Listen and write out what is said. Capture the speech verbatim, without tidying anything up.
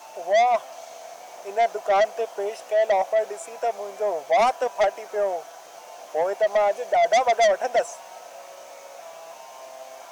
वाह, इन दुकान ते पेश कयल ऑफर ॾिसी त मुंहिंजो वात फाटी पियो। पोइ त मां अॼु ॾाढा वॻा वठंदसि।